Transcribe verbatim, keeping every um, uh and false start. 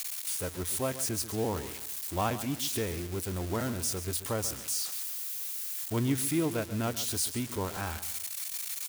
that reflects His glory, live each day with an awareness of His presence. When you feel that nudge to speak or act,